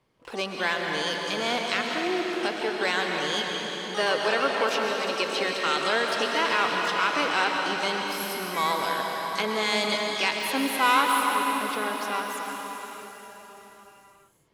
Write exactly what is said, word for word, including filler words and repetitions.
putting ground meat in it. After you cook your ground meat, the whatever portion you're going to give to your toddler, take that out and chop it up even smaller. And then get some sauce, a jar of sauce.